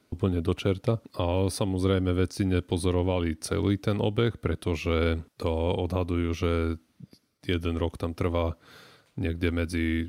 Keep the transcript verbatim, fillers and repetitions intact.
úplne do čerta. A samozrejme vedci nepozorovali celý ten obeh, pretože to odhadujú, že jeden rok tam trvá niekde medzi